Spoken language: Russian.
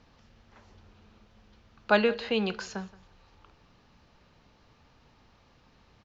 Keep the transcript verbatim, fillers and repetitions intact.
полет феникса